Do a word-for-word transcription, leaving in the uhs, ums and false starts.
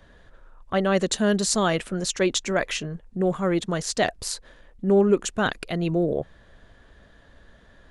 I neither turned aside from the straight direction, nor hurried my steps, nor looked back any more.